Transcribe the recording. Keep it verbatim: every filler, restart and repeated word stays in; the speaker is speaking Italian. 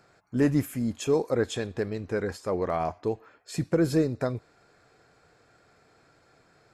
L'edificio, recentemente restaurato, si presenta